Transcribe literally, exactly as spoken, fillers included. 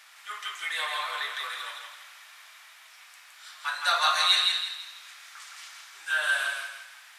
YouTube வீடியோவாக வெளியிட்டு வருகிறோம். அந்த வகையில் இந்த